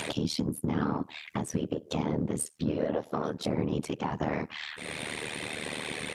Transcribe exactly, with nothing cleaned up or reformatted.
applications now as we begin this beautiful journey together.